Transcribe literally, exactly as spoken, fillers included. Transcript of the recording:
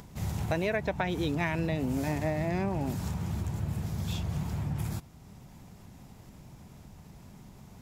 ตอนนี้เราจะไปอีกงานหนึ่งแล้ว